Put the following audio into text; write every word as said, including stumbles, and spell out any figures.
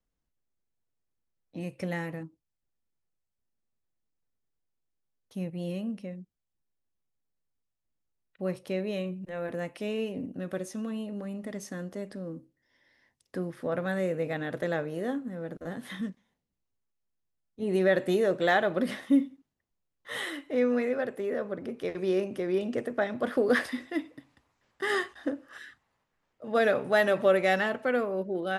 Eh, claro, qué bien, qué, pues qué bien. La verdad que me parece muy, muy interesante tu, tu forma de, de ganarte la vida, de verdad. Y divertido, claro, porque es muy divertido, porque qué bien, qué bien que te paguen por jugar. Bueno, bueno, por ganar, pero jugar.